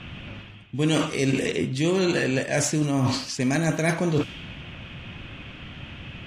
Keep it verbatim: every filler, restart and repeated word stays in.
Bueno, el, yo el, hace unas semanas atrás, cuando